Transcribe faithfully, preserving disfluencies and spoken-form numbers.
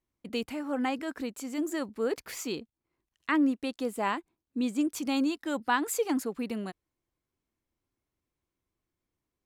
दैथायहरनाय गोख्रैथिजों जोबोद खुसि। आंनि पेकेजआ मिजिं थिनायनि गोबां सिगां सौफैदोंमोन!